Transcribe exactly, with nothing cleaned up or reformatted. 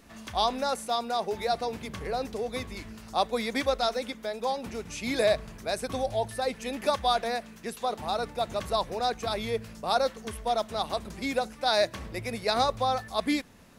आमना सामना हो गया था, उनकी भिड़ंत हो गई थी। आपको यह भी बता दें कि पेंगोंग जो झील है वैसे तो वो ऑक्साई चिन्ह का पार्ट है जिस पर भारत का कब्जा होना चाहिए, भारत उस पर अपना हक भी रखता है, लेकिन यहां पर अभी